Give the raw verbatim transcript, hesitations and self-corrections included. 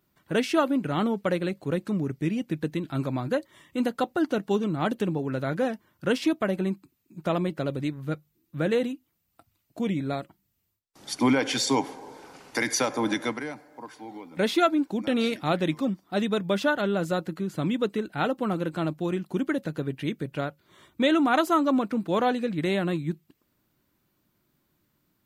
ரஷ்யாவின் ராணுவ படைகளை குறைக்கும் ஒரு பெரிய திட்டத்தின் அங்கமாக இந்த கப்பல் தற்போது நாடு திரும்ப உள்ளதாக ரஷ்ய படைகளின் தலைமை தளபதி வலேரி கூறியுள்ளார். ரஷ்யாவின் கூட்டணியை ஆதரிக்கும் அதிபர் பஷார் அல் அசாத்துக்கு சமீபத்தில் ஆலப்போ நகருக்கான போரில் குறிப்பிடத்தக்க வெற்றியை பெற்றார். மேலும் அரசாங்கம் மற்றும் போராளிகள் இடையேயான